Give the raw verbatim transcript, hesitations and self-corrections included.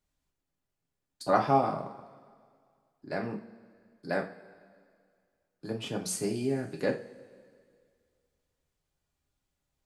بصراحة لام لام لام شمسية بجد.